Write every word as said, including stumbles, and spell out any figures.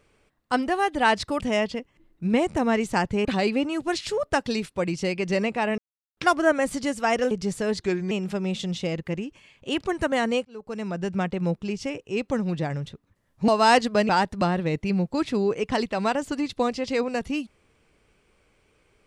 અમદાવાદ રાજકોટ થયા છે. મેં તમારી સાથે હાઈવેની ઉપર શું તકલીફ પડી છે કે જેને કારણે એટલા બધા મેસેજીસ વાયરલ જે સર્ચ કરીને ઇન્ફોર્મેશન શેર કરી, એ પણ તમે અનેક લોકોને મદદ માટે મોકલી છે, એ પણ હું જાણું છું. હું અવાજ બની વાત બહાર વહેતી મૂકું છું, એ ખાલી તમારા સુધી જ પહોંચે છે એવું નથી.